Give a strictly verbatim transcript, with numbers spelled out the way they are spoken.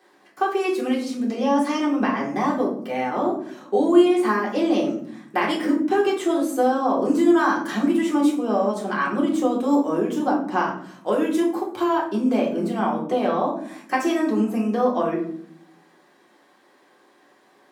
커피 주문해주신 분들요, 사연 한번 만나볼게요. 오일사일 님, 날이 급하게 추워졌어요. 은지 누나 감기 조심하시고요. 전 아무리 추워도 얼죽아파, 얼죽코파인데 은지 누나 어때요? 같이 있는 동생도 얼